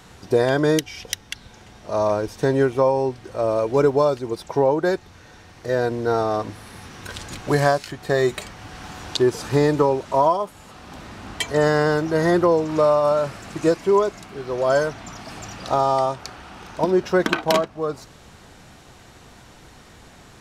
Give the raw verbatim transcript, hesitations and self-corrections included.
damaged. Uh, it's ten years old. Uh, what it was, it was corroded, and um, we had to take this handle off, and the handle uh, to get to it is a wire. Uh, only tricky part was